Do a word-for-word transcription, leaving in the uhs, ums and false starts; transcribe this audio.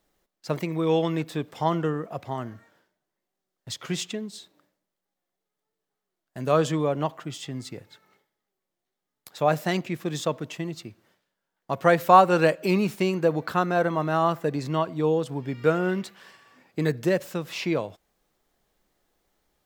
something we all need to ponder upon as Christians and those who are not Christians yet. So I thank you for this opportunity. I pray, Father, that anything that will come out of my mouth that is not yours will be burned in the depth of Sheol.